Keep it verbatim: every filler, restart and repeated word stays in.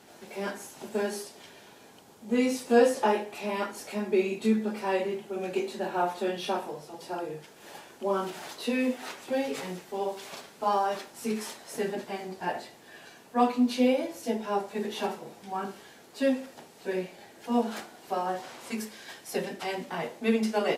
the counts, the first, these first eight counts can be duplicated when we get to the half-turn shuffles, I'll tell you. One, two, three, and four, five, six, seven, and eight. Rocking chair, step half pivot shuffle. One, two, three, four, five, six, seven, and eight. Moving to the left.